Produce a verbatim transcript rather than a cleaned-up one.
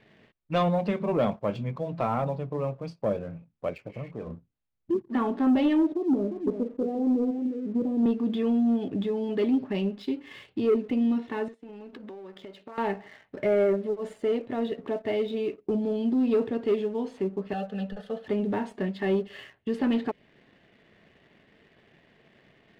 Não, não tem problema. Pode me contar, não tem problema com spoiler. Pode ficar tranquilo. Então, também é um romance, porque ela vira amigo de um, de um delinquente, e ele tem uma frase assim, muito boa, que é tipo, ah, é, você proje- protege o mundo e eu protejo você, porque ela também tá sofrendo bastante. Aí, justamente